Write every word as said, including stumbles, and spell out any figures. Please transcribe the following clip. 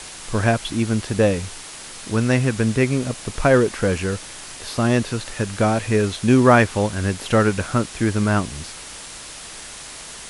perhaps even today. When they had been digging up the pirate treasure, the scientist had got his new rifle and had started to hunt through the mountains.